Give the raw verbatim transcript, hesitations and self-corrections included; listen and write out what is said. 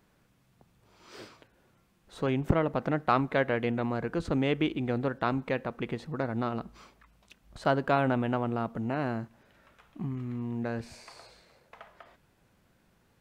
So இன்ஃப்ராவில் பார்த்தோன்னா Tomcat அப்படின்ற மாதிரி இருக்குது. ஸோ மேபி இங்கே வந்து ஒரு டாம்கேட் அப்ளிகேஷன் கூட ரன் ஆகலாம். ஸோ அதுக்காக நம்ம என்ன பண்ணலாம் அப்படின்னா இந்த